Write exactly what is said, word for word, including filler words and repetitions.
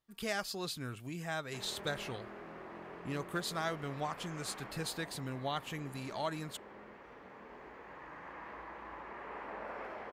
Podcast listeners, we have a special. You know, Chris and I have been watching the statistics and been watching the audience